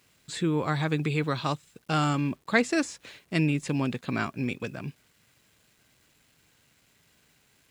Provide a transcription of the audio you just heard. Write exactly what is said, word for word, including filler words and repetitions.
who are having behavioral health um, crisis and need someone to come out and meet with them.